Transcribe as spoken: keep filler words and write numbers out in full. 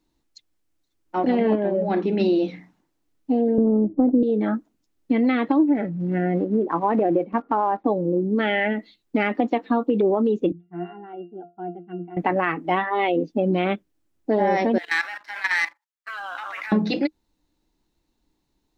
เอาเทั้งหมดทั้งมวลออที่มีเออก็ดีเนาะงั้นนาต้องหางานอีกอ๋อเดี๋ยวเดี๋ยวถ้าปอส่งลิงก์มานาก็จะเข้าไปดูว่ามีสินค้าอะไรเผื่อปอจะทำการตลาดได้ใช่ไหมเออใช่ก็เผื่อหาแบบถนัดเอาไปทำคลิป